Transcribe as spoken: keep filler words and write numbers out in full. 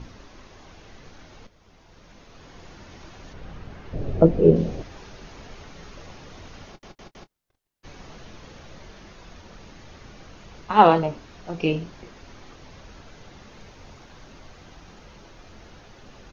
Okay. Ah, vale. Ok.